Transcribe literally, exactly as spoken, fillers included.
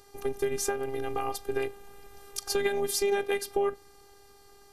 zero point three seven million barrels per day. So again, we've seen it export